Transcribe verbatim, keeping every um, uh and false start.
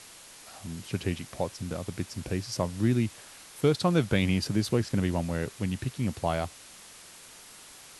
um, strategic pots into other bits and pieces. So I've really, first time they've been here, so this week's going to be one where when you're picking a player,